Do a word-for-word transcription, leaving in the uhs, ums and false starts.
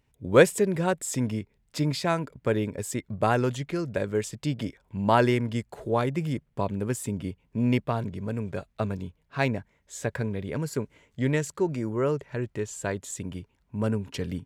Western ꯘꯥꯠꯁꯤꯡꯒꯤ ꯆꯤꯡꯁꯥꯡ ꯄꯔꯦꯡ ꯑꯁꯤ biological ꯗꯥꯏꯚꯔꯁꯤꯇꯤꯒꯤ ꯃꯥꯂꯦꯝꯒꯤ ꯈ꯭ꯋꯥꯏꯗꯒꯤ ꯄꯥꯝꯅꯕꯁꯤꯡꯒꯤ ꯅꯤꯄꯥꯟꯒꯤ ꯃꯅꯨꯡꯗ ꯑꯃꯅꯤ ꯍꯥꯏꯅ ꯁꯛꯈꯪꯅꯔꯤ ꯑꯃꯁꯨꯡ ꯌꯨꯅꯦꯁꯀꯣꯒꯤ ꯋꯔꯜꯗ ꯍꯦꯔꯤꯇꯦꯖ ꯁꯥꯏꯠꯁꯤꯡꯒꯤ ꯃꯅꯨꯡ ꯆꯜꯂꯤ꯫